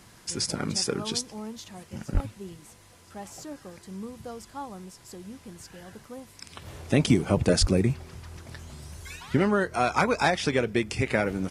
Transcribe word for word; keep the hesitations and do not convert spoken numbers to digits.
this time instead of just orange targets like these. Press circle to move those columns so you can scale the cliff. Thank you, help desk lady. You remember, uh, I, w I actually got a big kick out of it in the